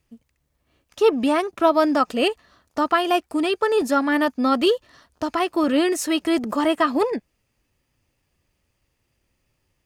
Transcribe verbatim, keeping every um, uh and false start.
के ब्याङ्क प्रबन्धकले तपाईँलाई कुनै पनि जमानत नदिई तपाईँको ऋण स्वीकृत गरेका हुन्?